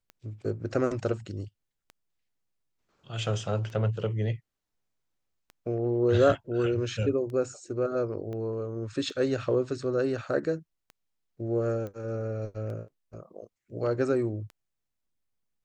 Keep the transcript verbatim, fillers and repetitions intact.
ب تمن تلاف جنيه. عشر ساعات بتمن تلاف جنيه؟ ولا ومش كده وبس بقى، ومفيش أي حوافز ولا أي حاجة، و... وأجازة يوم.